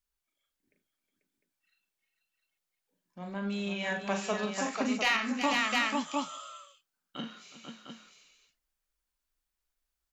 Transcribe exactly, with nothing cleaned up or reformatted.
Mamma mia, è passato un sacco di tempo.